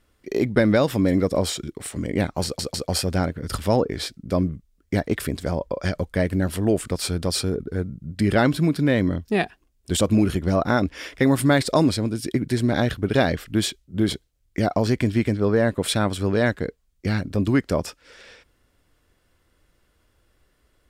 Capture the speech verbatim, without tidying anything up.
ik ben wel van mening dat als, of van, ja, als, als, als, als dat dadelijk het geval is, dan, ja, ik vind wel, hè, ook kijken naar verlof, dat ze, dat ze uh, die ruimte moeten nemen. Ja. Dus dat moedig ik wel aan. Kijk, maar voor mij is het anders, hè, want het, het is mijn eigen bedrijf. Dus, dus ja, als ik in het weekend wil werken of 's avonds wil werken, ja, dan doe ik dat.